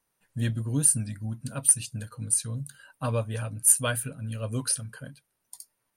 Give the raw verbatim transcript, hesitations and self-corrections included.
Wir begrüßen die guten Absichten der Kommission, aber wir haben Zweifel an ihrer Wirksamkeit.